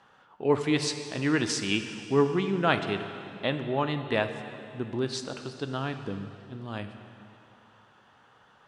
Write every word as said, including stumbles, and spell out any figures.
Orpheus and Eurydice were reunited and won in death the bliss that was denied them in life.